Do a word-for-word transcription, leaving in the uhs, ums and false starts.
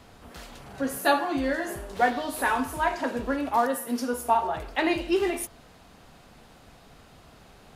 For several years, Red Bull Sound Select has been bringing artists into the spotlight, and they've even